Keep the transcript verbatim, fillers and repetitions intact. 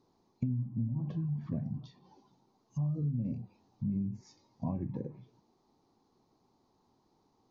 In modern French, "aulne" means altar.